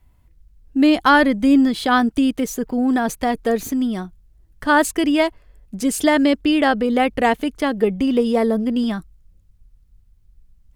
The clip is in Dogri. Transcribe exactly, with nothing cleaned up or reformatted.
में हर दिन शांति ते सकून आस्तै तरसनी आं, खास करियै जिसलै में भीड़ा बेल्लै ट्रैफिक चा गड्डी लेइयै लंघनी आं।